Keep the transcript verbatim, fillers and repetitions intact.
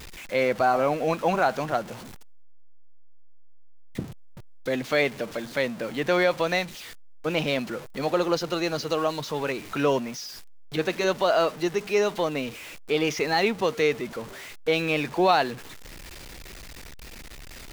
Eh, para ver un, un, un rato, un rato. Perfecto, perfecto. Yo te voy a poner un ejemplo. Yo me acuerdo que los otros días nosotros hablamos sobre clones. Yo te quiero, yo te quiero poner el escenario hipotético en el cual